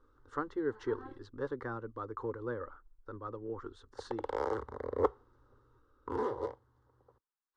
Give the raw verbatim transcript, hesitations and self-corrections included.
The frontier of Chile is better guarded by the Cordillera than by the waters of the sea.